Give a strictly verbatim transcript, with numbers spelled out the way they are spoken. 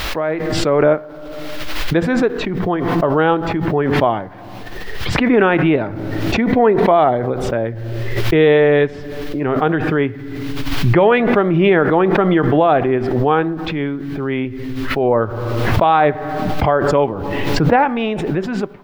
Sprite, soda. This is at two point, around two point five. Just to give you an idea, two point five, let's say, is, you know, under three. Going from here, going from your blood is one, two, three, four, five parts over. So that means this is a